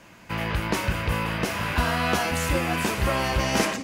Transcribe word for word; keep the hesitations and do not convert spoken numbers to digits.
I'm still at